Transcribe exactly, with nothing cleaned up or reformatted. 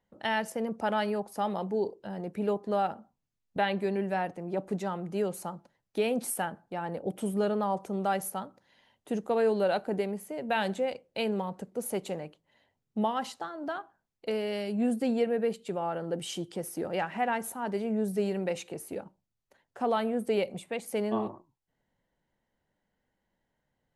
Eğer senin paran yoksa ama bu hani pilotluğa ben gönül verdim, yapacağım diyorsan, gençsen yani otuzların altındaysan Türk Hava Yolları Akademisi bence en mantıklı seçenek. Maaştan da e, yüzde yirmi beş civarında bir şey kesiyor. Yani her ay sadece yüzde yirmi beş kesiyor. Kalan yüzde yetmiş beş senin. Aa,